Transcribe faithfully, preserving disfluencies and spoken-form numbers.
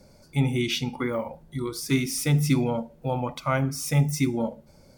In Haitian Creole, you will say Saint-Iwan one more time, Saint-Iwan.